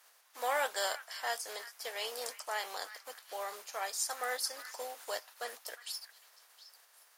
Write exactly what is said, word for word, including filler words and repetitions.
Moraga has a Mediterranean climate with warm, dry summers and cool, wet winters.